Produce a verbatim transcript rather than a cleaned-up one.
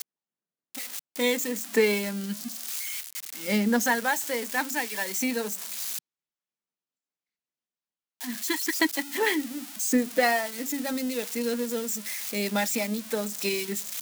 Es este, mm, eh, nos salvaste, estamos agradecidos. Sí, está, sí, también divertidos esos eh, marcianitos que